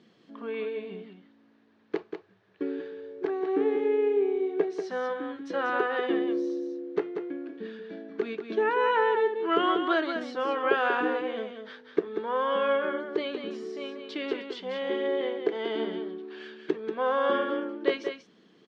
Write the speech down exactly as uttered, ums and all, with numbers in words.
Believe me, sometimes we get it wrong, but it's alright. The more things seem to change, the more they